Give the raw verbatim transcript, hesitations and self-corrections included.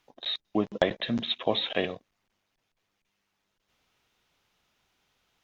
With items for sale.